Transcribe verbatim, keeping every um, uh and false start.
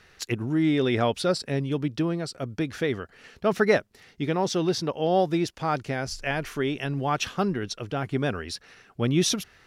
It really helps us, and you'll be doing us a big favor. Don't forget, you can also listen to all these podcasts ad-free and watch hundreds of documentaries when you subscribe